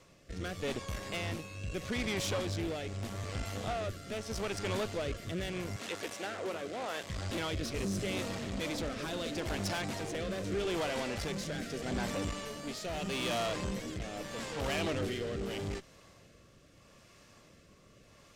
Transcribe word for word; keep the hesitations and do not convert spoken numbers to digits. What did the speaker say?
method, and the preview shows you like, oh, this is what it's going to look like, and then if it's not what I want, you know, I just hit escape, maybe sort of highlight different text and say, oh, that's really what I wanted to extract as my method. We saw the, uh, uh, the parameter reordering